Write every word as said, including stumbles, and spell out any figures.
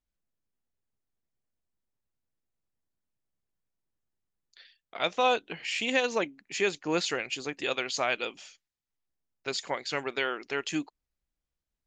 I thought she has like she has glycerin. She's like the other side of this coin. 'Cause remember, they're they're two.